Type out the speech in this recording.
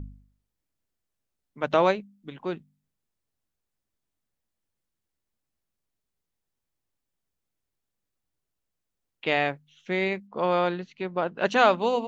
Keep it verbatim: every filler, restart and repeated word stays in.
बताओ भाई, बिल्कुल। कैफे कॉलेज के बाद, अच्छा वो